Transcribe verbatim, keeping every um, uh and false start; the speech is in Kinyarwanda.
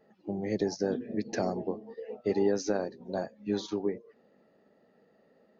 umuherezabitambo Eleyazari na Yozuwe